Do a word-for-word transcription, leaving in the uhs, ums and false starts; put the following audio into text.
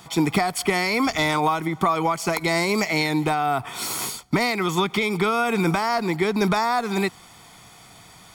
watching the Cats game, and a lot of you probably watched that game, and uh, man, it was looking good and the bad and the good and the bad, and then it